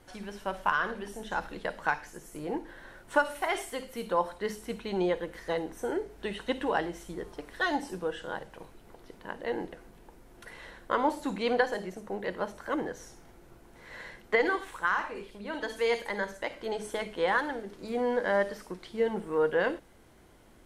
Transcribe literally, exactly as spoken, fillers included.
Verfahren wissenschaftlicher Praxis sehen, verfestigt sie doch disziplinäre Grenzen durch ritualisierte Grenzüberschreitung. Zitat Ende. Man muss zugeben, dass an diesem Punkt etwas dran ist. Dennoch frage ich mich, und das wäre jetzt ein Aspekt, den ich sehr gerne mit Ihnen äh, diskutieren würde,